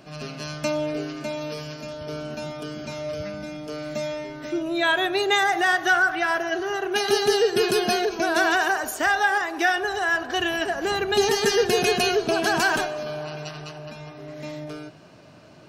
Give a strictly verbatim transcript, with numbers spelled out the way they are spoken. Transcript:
Yarım ineyle dağ yarılır mı? Seven gönül kırılır mı?